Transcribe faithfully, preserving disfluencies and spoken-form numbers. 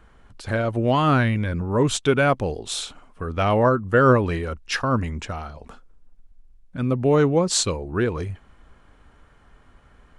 Have wine and roasted apples, for thou art verily a charming child. And the boy was so, really.